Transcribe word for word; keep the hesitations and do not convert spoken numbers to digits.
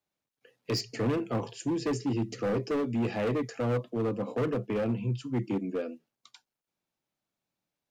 Es können auch zusätzliche Kräuter wie Heidekraut oder Wacholderbeeren hinzugegeben werden.